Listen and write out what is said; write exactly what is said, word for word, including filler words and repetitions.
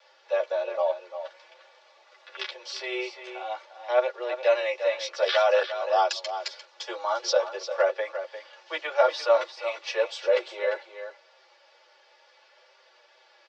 that bad at all. You can see, uh, I haven't really done anything since I got it in the last two months. I've been prepping. We do have some paint chips right here.